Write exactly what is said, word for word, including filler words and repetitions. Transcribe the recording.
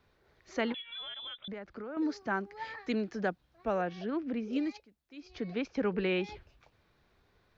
Салют, тебе открою мустанг. Ты мне туда положил в резиночки тысячу двести рублей.